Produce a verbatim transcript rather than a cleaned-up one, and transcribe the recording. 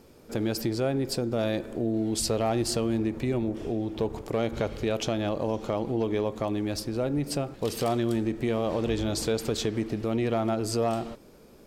Mjesnih zajednica da je u saradnji sa U N D P-om u toku projekat jačanja lokal, uloge lokalnih mjesnih zajednica. Od strane U N D P-a određena sredstva će biti donirana za